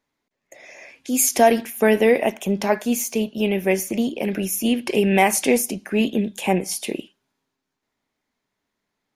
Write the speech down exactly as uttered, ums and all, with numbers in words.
He studied further at Kentucky State University and received a master's degree in chemistry.